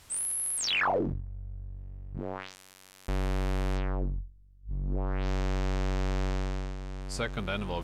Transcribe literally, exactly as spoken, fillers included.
Second animal